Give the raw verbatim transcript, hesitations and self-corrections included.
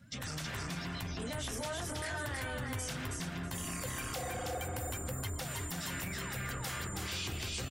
That's one of a kind.